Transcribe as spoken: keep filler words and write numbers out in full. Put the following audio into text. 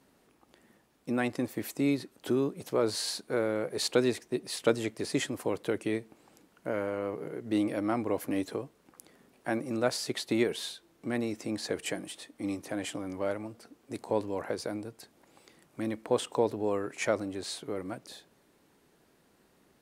In nineteen fifty-two, it was uh, a strategic, strategic decision for Turkey uh, being a member of NATO. And in the last sixty years, many things have changed in international environment. The Cold War has ended. Many post-Cold War challenges were met.